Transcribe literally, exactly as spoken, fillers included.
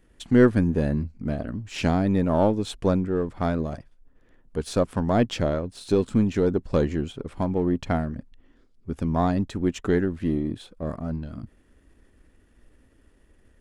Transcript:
Smirven then, madam, shine in all the splendor of high life, but suffer my child still to enjoy the pleasures of humble retirement, with a mind to which greater views are unknown.